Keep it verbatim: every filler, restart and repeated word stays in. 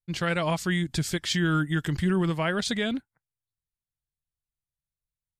and try to offer you to fix your, your computer with a virus again?